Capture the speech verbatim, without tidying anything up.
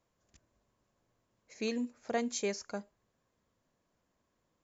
фильм франческа